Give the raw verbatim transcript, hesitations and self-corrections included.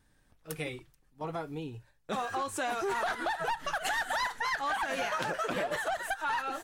Okay, what about me? Oh, also, um, also, yeah. uh,